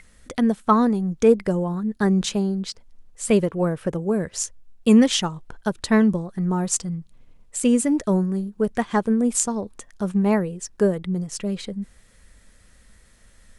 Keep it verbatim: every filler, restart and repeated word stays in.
and the fawning did go on unchanged, save it were for the worse, in the shop of Turnbull and Marston, seasoned only with the heavenly salt of Mary's good ministration.